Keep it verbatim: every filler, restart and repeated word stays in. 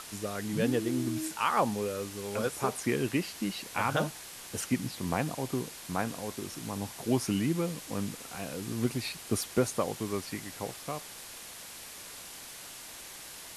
sagen. Die werden ja denken, du bist arm oder so. Also weißt partiell du? Richtig, aber Aha. es geht nicht um mein Auto. Mein Auto ist immer noch große Liebe und also wirklich das beste Auto, das ich je gekauft habe.